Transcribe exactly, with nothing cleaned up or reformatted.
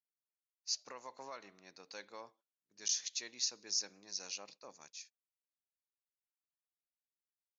"Sprowokowali mnie do tego, gdyż chcieli sobie ze mnie zażartować."